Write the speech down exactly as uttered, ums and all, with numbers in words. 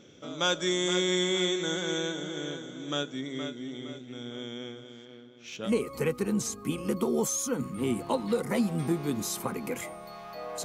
Medine, Medine. Leter etter en spilledåse i alle regnbuens farger.